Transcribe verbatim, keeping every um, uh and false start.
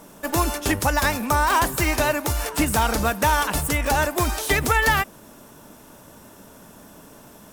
bun și fălang ma sigar bun și zarbă da sigar bun și fălang